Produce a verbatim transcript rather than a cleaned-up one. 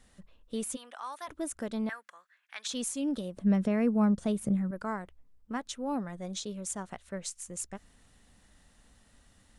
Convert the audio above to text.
He seemed all that was good and noble, and she soon gave him a very warm place in her regard, much warmer than she herself at first suspected.